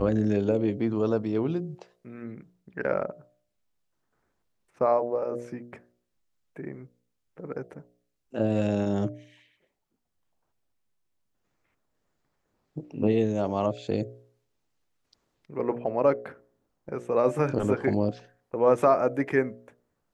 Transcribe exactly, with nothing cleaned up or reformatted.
وين اللي لا بيبيض ولا بيولد؟ مم. يا صعبة سيك. اتنين تلاتة. آه... ايه، لا معرفش ايه. غلب حمارك. الصراحة سخ- غلب سخيف. حمار. طب هو ساعة اديك انت.